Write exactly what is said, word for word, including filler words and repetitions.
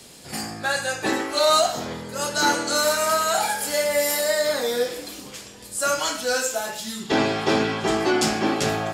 Someone just like you.